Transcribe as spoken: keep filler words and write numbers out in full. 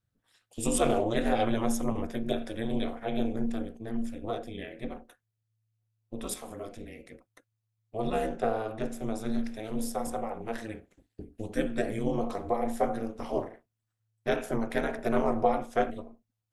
خصوصا أولها قبل مثلا ما تبدأ تريننج أو حاجة، إن أنت بتنام في الوقت اللي يعجبك وتصحى في الوقت اللي يعجبك. والله أنت جت في مزاجك تنام الساعة سبعة المغرب وتبدأ يومك أربعة الفجر، أنت حر. جت في مكانك تنام أربعة الفجر